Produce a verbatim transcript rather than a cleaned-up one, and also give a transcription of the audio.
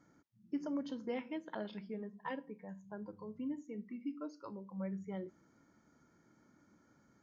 Hizo muchos viajes a las regiones árticas, tanto con fines científicos como comerciales.